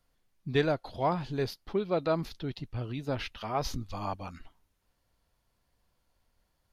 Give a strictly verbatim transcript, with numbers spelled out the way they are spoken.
Delacroix lässt Pulverdampf durch die Pariser Straßen wabern.